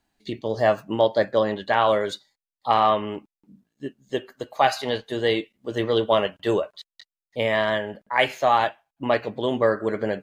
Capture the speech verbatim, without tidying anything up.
people have multi-billions of dollars. Um, the, the the question is, do they would they really want to do it? And I thought Michael Bloomberg would have been a